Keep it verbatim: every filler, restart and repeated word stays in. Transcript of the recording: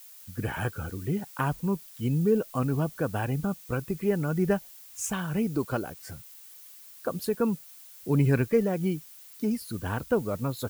ग्राहकहरूले आफ्नो किनमेल अनुभवका बारेमा प्रतिक्रिया नदिँदा साह्रै दुःख लाग्छ। कमसेकम उनीहरूकै लागि केही सुधार त गर्न सक्छु।